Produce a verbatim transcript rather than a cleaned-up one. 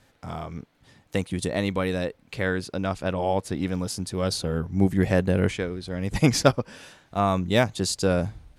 Um, thank you to anybody that cares enough at all to even listen to us or move your head at our shows or anything. So, um, yeah, just uh,